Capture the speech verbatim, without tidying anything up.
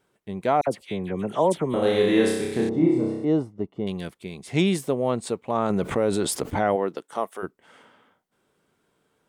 in God's kingdom, and ultimately it is because Jesus is the King of Kings. He's the one supplying the presence, the power, the comfort,